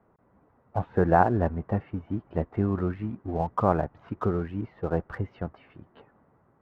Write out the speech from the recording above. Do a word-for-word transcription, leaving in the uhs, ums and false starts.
En cela, la métaphysique, la théologie ou encore la psychologie seraient pré-scientifiques.